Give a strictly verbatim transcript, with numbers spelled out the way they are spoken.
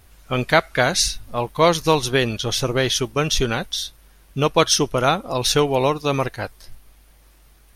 En cap cas, el cost dels béns o serveis subvencionats no pot superar el seu valor de mercat.